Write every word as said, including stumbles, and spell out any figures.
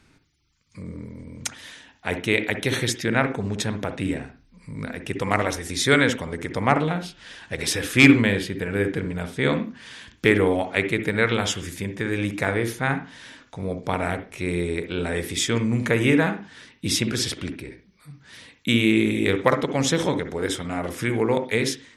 Hay que, hay que gestionar con mucha empatía. Hay que tomar las decisiones cuando hay que tomarlas, hay que ser firmes y tener determinación, pero hay que tener la suficiente delicadeza como para que la decisión nunca hiera y siempre se explique. Y el cuarto consejo, que puede sonar frívolo, es